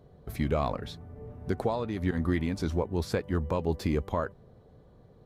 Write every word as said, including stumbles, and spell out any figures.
a few dollars. The quality of your ingredients is what will set your bubble tea apart